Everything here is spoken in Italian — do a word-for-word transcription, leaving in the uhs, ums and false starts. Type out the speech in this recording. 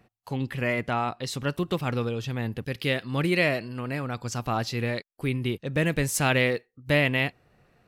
concreta e soprattutto farlo velocemente, perché morire non è una cosa facile, quindi è bene pensare bene